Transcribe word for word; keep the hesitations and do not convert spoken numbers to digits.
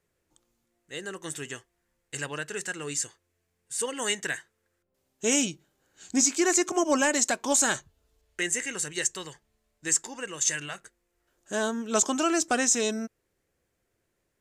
Él no lo construyó. El laboratorio Star lo hizo. Solo entra. ¡Ey! ¡Ni siquiera sé cómo volar esta cosa! Pensé que lo sabías todo. Descúbrelo, Sherlock. Um, los controles parecen...